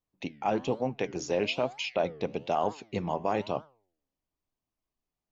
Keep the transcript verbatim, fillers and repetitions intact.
die Alterung der Gesellschaft steigt der Bedarf immer weiter.